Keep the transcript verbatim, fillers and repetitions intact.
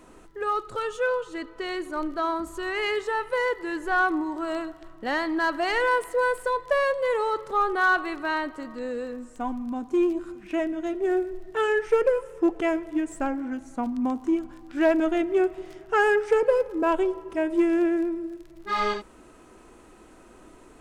L'autre jour j'étais en danse et j'avais deux amoureux. L'un avait la soixantaine et l'autre en avait vingt-deux. Sans mentir, j'aimerais mieux un jeune fou qu'un vieux sage. Sans mentir, j'aimerais mieux un jeune mari qu'un vieux.